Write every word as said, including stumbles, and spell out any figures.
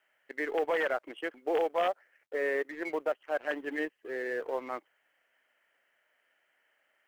bir oba yaratmışız. Bu oba e, bizim burada serhencimiz e, ondan